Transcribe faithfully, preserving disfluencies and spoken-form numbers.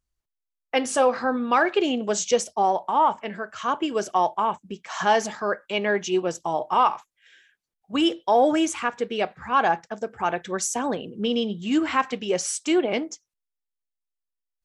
And so her marketing was just all off and her copy was all off because her energy was all off. We always have to be a product of the product we're selling, meaning you have to be a student